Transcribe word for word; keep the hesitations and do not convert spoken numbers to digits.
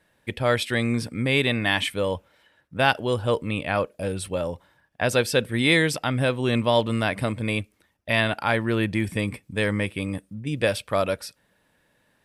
guitar strings made in Nashville. That will help me out as well. As I've said for years, I'm heavily involved in that company, and I really do think they're making the best products.